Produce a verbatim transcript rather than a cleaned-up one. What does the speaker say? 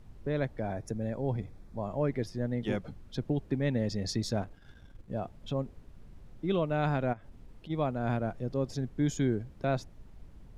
pelkää, että se menee ohi, vaan oikeasti se, niin kuin, se putti menee siihen sisään. Ja se on ilo nähdä, kiva nähdä ja toivottavasti pysyy tästä